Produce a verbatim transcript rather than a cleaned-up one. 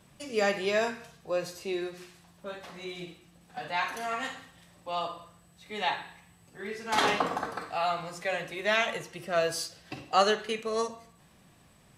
The idea was to put the adapter on it. Well, screw that. The reason I um, was going to do that is because other people